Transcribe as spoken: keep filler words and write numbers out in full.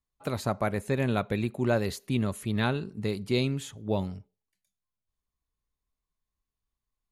tras aparecer en la película Destino Final de James Wan.